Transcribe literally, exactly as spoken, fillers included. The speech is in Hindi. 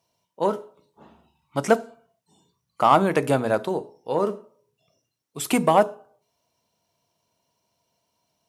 और मतलब काम ही अटक गया मेरा तो। और उसके बाद